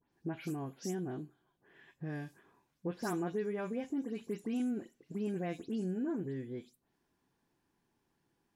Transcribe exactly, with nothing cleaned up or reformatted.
nationalscenen. Eh, och samma du, jag vet inte riktigt din, din väg innan du gick